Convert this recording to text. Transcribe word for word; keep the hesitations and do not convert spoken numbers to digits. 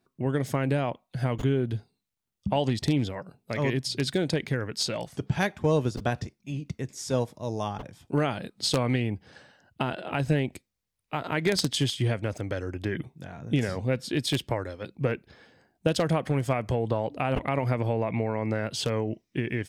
we're going to find out how good all these teams are. Like oh, it's it's going to take care of itself. The Pac twelve is about to eat itself alive. Right. So, I mean, I, I think, I, I guess it's just you have nothing better to do. Nah, you know, that's it's just part of it. But that's our top twenty-five poll, Dalt. I don't I don't have a whole lot more on that. So if